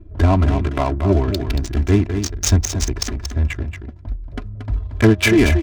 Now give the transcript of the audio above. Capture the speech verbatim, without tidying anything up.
dominated by wars against invaders since the sixteenth century. Eritrea